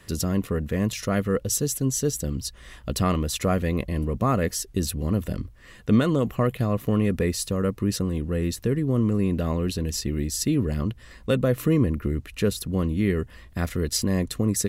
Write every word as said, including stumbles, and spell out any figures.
Designed for advanced driver assistance systems, autonomous driving, and robotics is one of them. The Menlo Park, California-based startup recently raised thirty-one million dollars in a Series C round, led by Freeman Group, just one year after it snagged twenty-six